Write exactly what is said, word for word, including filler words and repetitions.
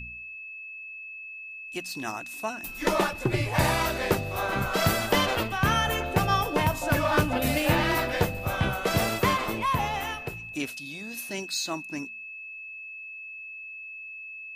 It's not fun. You ought to be having fun. Everybody, come on, have some fun with me. Having fun. Yeah. If you think something